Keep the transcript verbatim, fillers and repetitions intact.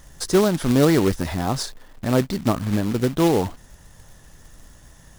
Still unfamiliar with the house, and I did not remember the door.